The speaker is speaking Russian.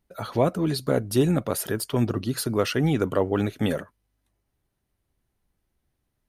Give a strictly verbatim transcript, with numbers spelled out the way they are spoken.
охватывались бы отдельно посредством других соглашений и добровольных мер.